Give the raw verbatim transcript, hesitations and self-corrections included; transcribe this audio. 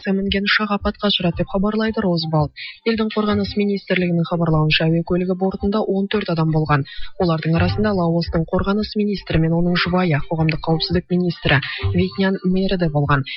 мінген ұшақ апатқа ұшырады деп хабарлайды Розбалт. Елдің қорғаныс министрлігінің хабарлауынша, әуе көлігі бортында он төрт адам болған. Олардың арасында Лаостың қорғаныс министрі мен оның жұбайы, қоғамдық қауіпсіздік министрі Витнян Мереде болған.